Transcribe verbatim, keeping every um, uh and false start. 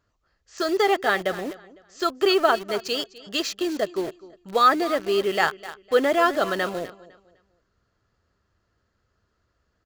సుందరకాండము సుగ్రీవాజ్ఞచే గిష్కింధకు వానర వీరుల పునరాగమనము.